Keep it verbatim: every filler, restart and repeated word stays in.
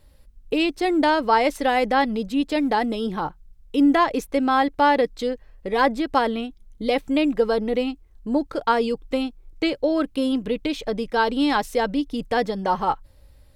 एह् झंडा वायसराय दा निजी झंडा नेईं हा, इं'दा इस्तेमाल भारत च राज्यपालें, लेफ्टिनेंट गवर्नरें, मुक्ख आयुक्तें ते होर केईं ब्रिटिश अधिकारियें आसेआ बी कीता जंदा हा।